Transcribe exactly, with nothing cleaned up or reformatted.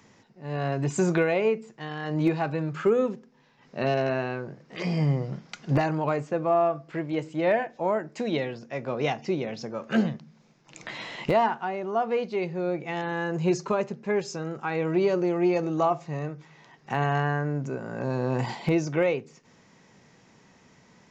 Uh, this is great and you have improved uh, در مقایسه با previous year or two years ago. Yeah, two years ago. Yeah, I love A J Hoog and he's quite a person. I really, really love him and uh, he's great.